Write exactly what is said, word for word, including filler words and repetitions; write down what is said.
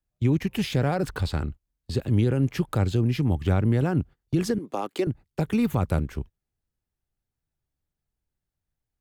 یہ وچھِتھ چُھ شرارت کھسان زِ امیرن چُھ قرضو نِش موكجار میلان ییلہِ زن باقین تكلیف واتان چُھ ۔